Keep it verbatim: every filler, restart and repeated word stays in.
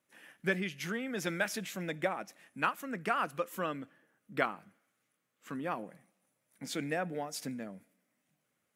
that his dream is a message from the gods. Not from the gods, but from God, from Yahweh. And so Neb wants to know,